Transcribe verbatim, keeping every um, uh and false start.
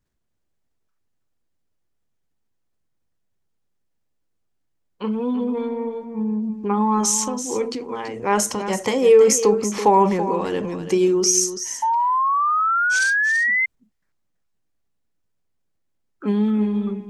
Hum, nossa, bom demais. Nossa, até eu estou com fome agora, meu Deus. Hum.